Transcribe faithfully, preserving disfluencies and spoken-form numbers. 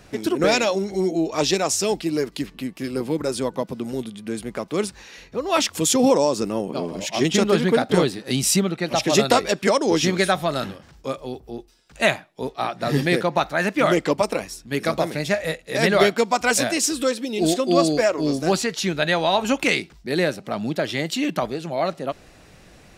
E tudo não bem. Era um, um, a geração que, que, que levou o Brasil à Copa do Mundo de dois mil e quatorze, eu não acho que fosse horrorosa, não. não eu acho que a gente já dois mil e quatorze, em cima do que ele está falando. Tá, é pior hoje. Em cima do que ele está falando. O, o, o, é, o, a, do meio campo para trás é pior. Do meio campo para trás. Meio campo para frente é, é, é melhor. Do meio campo para trás é. Você tem esses dois meninos o, que são duas pérolas, o, né? O Você tinha o Daniel Alves, ok. Beleza, para muita gente, talvez uma hora lateral.